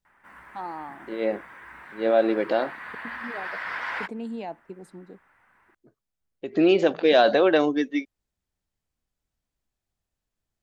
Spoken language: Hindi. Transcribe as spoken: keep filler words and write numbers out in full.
हाँ। ये ये वाली बेटा। इतनी याद है, इतनी ही याद थी बस मुझे। इतनी सबको याद है वो डेमोक्रेसी।